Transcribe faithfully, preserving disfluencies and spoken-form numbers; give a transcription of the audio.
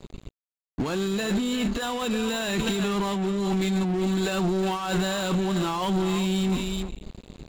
والذي تولى كبره منهم له عذاب عظيم.